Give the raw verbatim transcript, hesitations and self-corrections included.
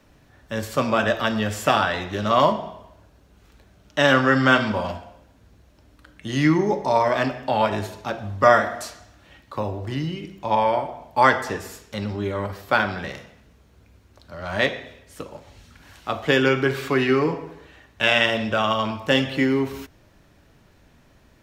and somebody on your side, you know? And remember, you are an artist at birth, because we are artists and we are a family. All right? So I'll play a little bit for you, and um, thank you.